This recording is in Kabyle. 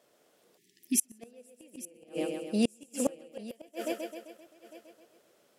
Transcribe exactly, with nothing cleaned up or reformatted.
Isem-is